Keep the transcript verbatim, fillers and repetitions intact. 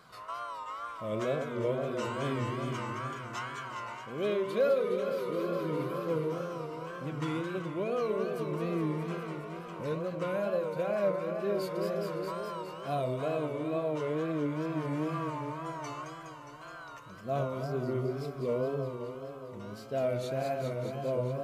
I love what you mean. Really tell you you mean the world to me. And no matter time or distance, I love you always. As long as the rivers flow and the stars shine up above.